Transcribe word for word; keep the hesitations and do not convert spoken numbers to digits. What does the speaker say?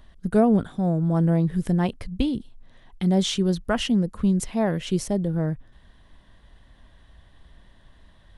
The girl went home, wondering who the knight could be, and as she was brushing the queen's hair, she said to her,